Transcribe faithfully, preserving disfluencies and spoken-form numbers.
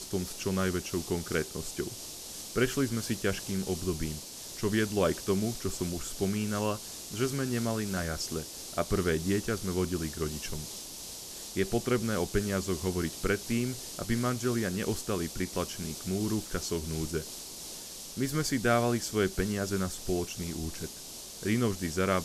s čo najväčšou konkrétnosťou. Prešli sme si ťažkým obdobím, čo viedlo aj k tomu, čo som už spomínala, že sme nemali na jasle a prvé dieťa sme vodili k rodičom. Je potrebné o peniazoch hovoriť predtým, aby manželia neostali pritlačení k múru v časoch núdze. My sme si dávali svoje peniaze na spoločný účet. Rino vždy zarábal